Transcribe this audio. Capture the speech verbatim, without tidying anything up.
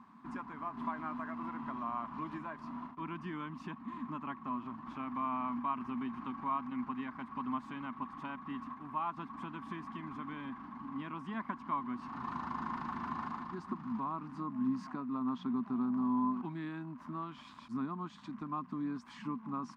Ty fajna taka rozrywka dla ludzi ze wsi. Urodziłem się na traktorze. Trzeba bardzo być dokładnym, podjechać pod maszynę, podczepić, uważać przede wszystkim, żeby nie rozjechać kogoś. Jest to bardzo bliska dla naszego terenu umiejętność. Znajomość tematu jest wśród nas